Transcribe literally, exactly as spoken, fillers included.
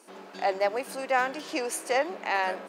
And then we flew down to Houston, and